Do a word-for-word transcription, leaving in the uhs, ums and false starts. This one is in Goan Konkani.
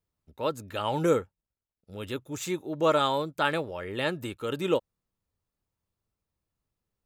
सामकोच गांवढळ! म्हजे कुशीक उबो रावन ताणें व्हडल्यान धेकर दिलो.